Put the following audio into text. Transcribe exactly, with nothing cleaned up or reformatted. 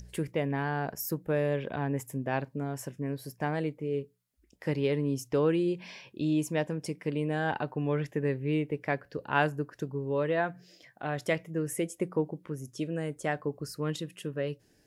чухте една супер а, нестандартна, сравнено с останалите кариерни истории и смятам, че Калина, ако можехте да видите както аз, докато говоря, а, щяхте да усетите колко позитивна е тя, колко слънчев човек.